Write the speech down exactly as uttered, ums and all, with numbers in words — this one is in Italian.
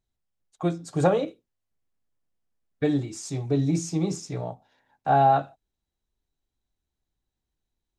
Scus- scusami? Bellissimo, bellissimissimo. Eh,